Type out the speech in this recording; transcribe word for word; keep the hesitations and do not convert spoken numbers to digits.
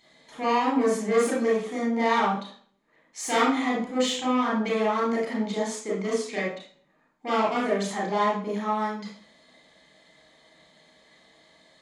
throng was visibly thinned out. Some had pushed on beyond the congested district, while others had lagged behind.